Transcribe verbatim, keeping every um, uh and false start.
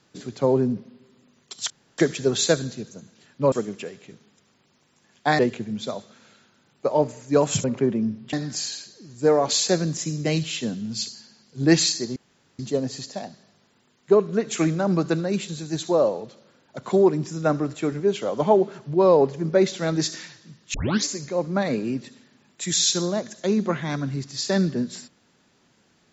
We're told in Scripture there were seventy of them, not of Jacob, and Jacob himself, but of the offspring, including, and there are seventy nations listed in Genesis ten. God literally numbered the nations of this world according to the number of the children of Israel. The whole world has been based around this choice that God made to select Abraham and his descendants